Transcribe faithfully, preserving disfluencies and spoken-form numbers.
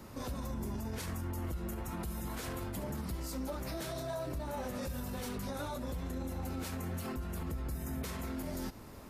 Semua kerana kita naik kamu.